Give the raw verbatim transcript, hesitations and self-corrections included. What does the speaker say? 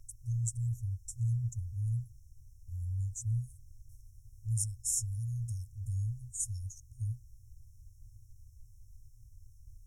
Thursday from ten to one on YouTube. Visit seattle dot gov slash pet.